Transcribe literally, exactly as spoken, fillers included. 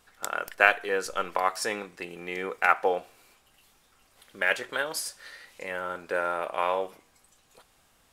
Uh, that is unboxing the new Apple Magic Mouse, and uh, I'll